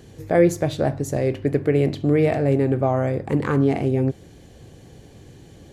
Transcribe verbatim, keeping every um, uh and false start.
Very special episode with the brilliant Maria Elena Navarro and Anya A. Young.